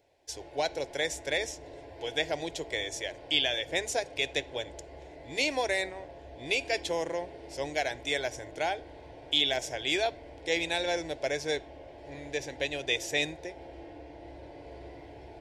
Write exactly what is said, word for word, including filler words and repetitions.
Su cuatro tres tres pues deja mucho que desear. Y la defensa, ¿qué te cuento? Ni Moreno, ni Cachorro son garantía en la central. Y la salida, Kevin Álvarez me parece un desempeño decente.